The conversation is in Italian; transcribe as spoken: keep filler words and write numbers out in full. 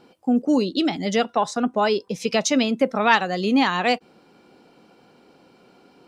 con cui i manager possano poi efficacemente provare ad allineare